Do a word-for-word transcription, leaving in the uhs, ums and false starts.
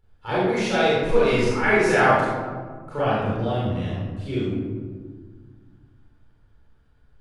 "I wish I had put his eyes out!" cried the blind man, Hugh.